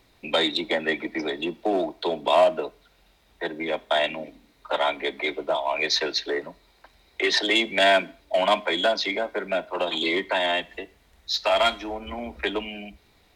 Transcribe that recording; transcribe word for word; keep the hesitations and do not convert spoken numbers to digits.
ਬਾਈ ਜੀ ਕਹਿੰਦੇ ਕਿ ਬਾਈ ਜੀ ਭੋਗ ਤੋਂ ਬਾਅਦ ਫਿਰ ਵੀ ਆਪਾਂ ਇਹਨੂੰ ਕਰਾਂਗੇ, ਅੱਗੇ ਵਧਾਵਾਂਗੇ ਸਿਲਸਿਲੇ ਨੂੰ। ਇਸ ਲਈ ਮੈਂ ਆਉਣਾ ਪਹਿਲਾਂ ਸੀਗਾ, ਫਿਰ ਮੈਂ ਥੋੜਾ ਲੇਟ ਆਇਆ ਇੱਥੇ। ਸਤਾਰਾਂ ਜੂਨ ਨੂੰ ਫਿਲਮ